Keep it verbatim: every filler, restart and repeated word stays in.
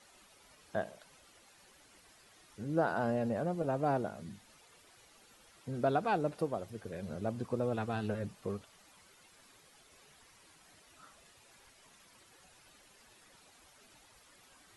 لا يعني انا بلعبها على بلعبها على اللابتوب على فكره، يعني اللاب دي كلها بلعبها على اللاب برضه.